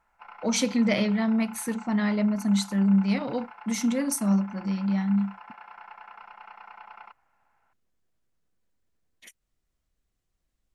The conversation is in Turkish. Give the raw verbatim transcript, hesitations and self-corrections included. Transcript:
O şekilde evlenmek sırf hani ailemle tanıştırdım diye o düşünce de sağlıklı değil yani.